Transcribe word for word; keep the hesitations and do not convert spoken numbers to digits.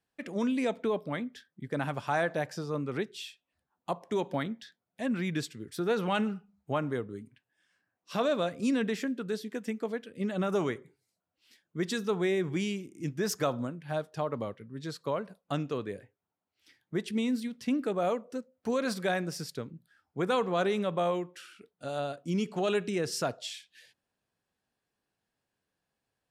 Only up to a point. You can have higher taxes on the rich up to a point and redistribute. So there's one, one way of doing it. However, in addition to this, you can think of it in another way, which is the way we in this government have thought about it, which is called Antodaya, which means you think about the poorest guy in the system without worrying about uh, inequality as such.